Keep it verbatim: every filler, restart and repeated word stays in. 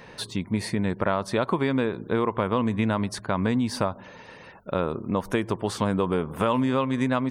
k misijnej práci. Ako vieme, Európa je veľmi dynamická, mení sa, no v tejto poslednej dobe veľmi, veľmi dynamická.